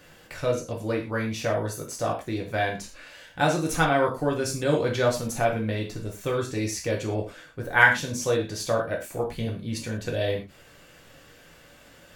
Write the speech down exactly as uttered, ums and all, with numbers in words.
because of late rain showers that stopped the event. As of the time I record this, no adjustments have been made to the Thursday schedule, with action slated to start at four p.m. Eastern today.